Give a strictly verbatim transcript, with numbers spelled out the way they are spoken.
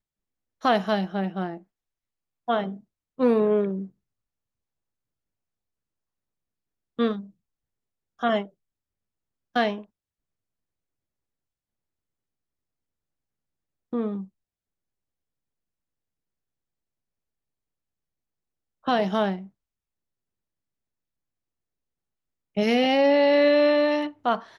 はいはいはいはい。はい。うんうん。うん。はい。はい。うん。はいはい。へえ。あ、